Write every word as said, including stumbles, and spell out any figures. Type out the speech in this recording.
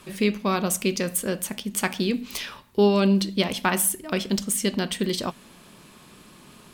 Februar, das geht jetzt äh, zacki zacki. Und ja, ich weiß, euch interessiert natürlich auch